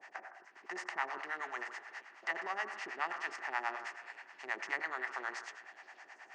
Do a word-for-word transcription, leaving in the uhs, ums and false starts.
this calendar with deadlines should not just have, you know, January first,